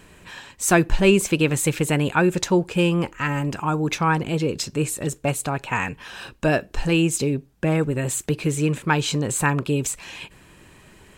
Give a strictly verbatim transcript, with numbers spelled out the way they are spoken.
So please forgive us if there's any over talking, and I will try and edit this as best I can. But please do bear with us, because the information that Sam gives